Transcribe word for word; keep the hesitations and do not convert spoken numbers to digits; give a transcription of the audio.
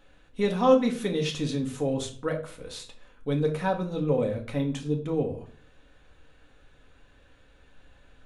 He had hardly finished his enforced breakfast when the cab and the lawyer came to the door.